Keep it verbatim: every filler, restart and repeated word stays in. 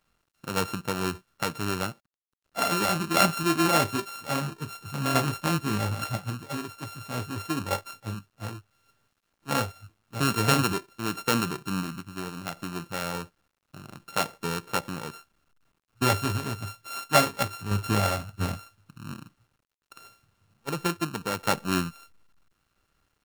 and I should probably hope to hear that. Uh, yeah, absolutely right. It's, um, it's, it's a disappointing when that happens, and it's just the size of a shoebox. And, um, yeah, we extended it, we extended it, didn't we, because we wasn't happy with how uh, tight the crossing was. Yes, it's a great excellent, yeah, yeah. Mm. What if they did the breakup with